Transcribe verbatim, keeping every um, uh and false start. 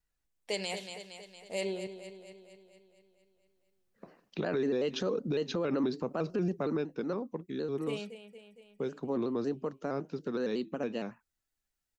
tener el... Claro, y de hecho, de hecho, bueno, mis papás principalmente, ¿no? Porque ellos son los, Sí, pues como los más importantes, pero de ahí para allá.